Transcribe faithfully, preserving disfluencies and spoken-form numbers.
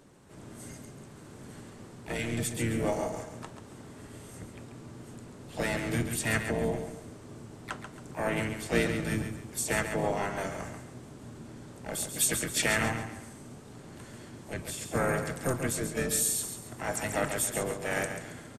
I can just do uh, play and loop sample, or I can play and loop sample on a, a specific channel, which for the purpose of this, I think I'll just go with that.